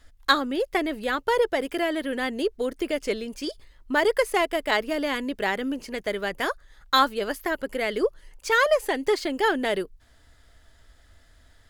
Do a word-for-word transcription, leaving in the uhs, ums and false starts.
ఆమె తన వ్యాపార పరికరాల రుణాన్ని పూర్తిగా చెల్లించి, మరొక శాఖ కార్యాలయాన్ని ప్రారంభించిన తరువాత ఆ వ్యవస్థాపకురాలు చాలా సంతోషంగా ఉన్నారు.